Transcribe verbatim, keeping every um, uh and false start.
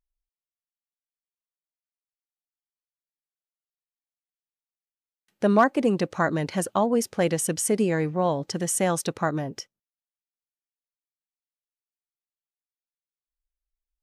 The marketing department has always played a subsidiary role to the sales department.